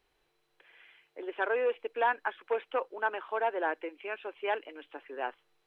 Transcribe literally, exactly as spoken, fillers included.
El desarrollo de este plan ha supuesto una mejora de la atención social en nuestra ciudad.